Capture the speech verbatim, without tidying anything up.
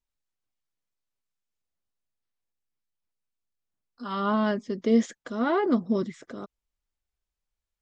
ああ、じゃ、ですかの方ですか？